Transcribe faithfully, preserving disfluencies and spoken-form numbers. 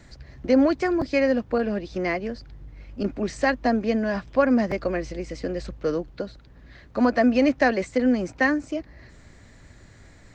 de muchas mujeres de los pueblos originarios, impulsar también nuevas formas de comercialización de sus productos, como también establecer una instancia